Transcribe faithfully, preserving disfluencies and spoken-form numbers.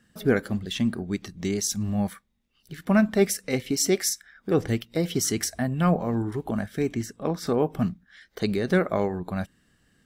What we are accomplishing with this move. If opponent takes f e six, we will take f e six, and now our rook on f eight is also open. Together our rook on f